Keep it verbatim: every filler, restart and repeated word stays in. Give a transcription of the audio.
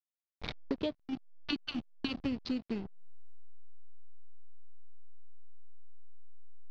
ठीक है, चीटी चीटी चीटी